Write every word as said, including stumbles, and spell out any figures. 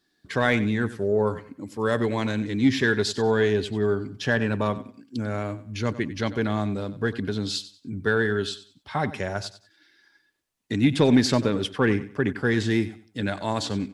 trying year for for everyone. And, and you shared a story as we were chatting about uh, jumping jumping on the Breaking Business Barriers podcast. And you told me something that was pretty pretty crazy in an awesome